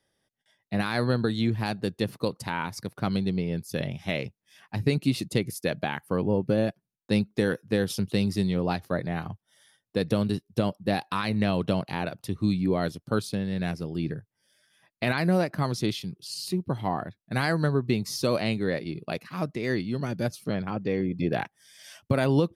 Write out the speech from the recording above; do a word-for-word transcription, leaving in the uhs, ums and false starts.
And I remember you had the difficult task of coming to me and saying, hey, I think you should take a step back for a little bit. Think there there's some things in your life right now that don't don't that I know don't add up to who you are as a person and as a leader. And I know that conversation was super hard. And I remember being so angry at you. Like, how dare you? You're my best friend. How dare you do that? But I look